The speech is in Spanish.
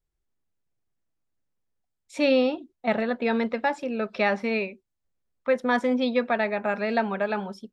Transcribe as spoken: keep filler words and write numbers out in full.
Sí, es relativamente fácil, lo que hace, pues, más sencillo para agarrarle el amor a la música.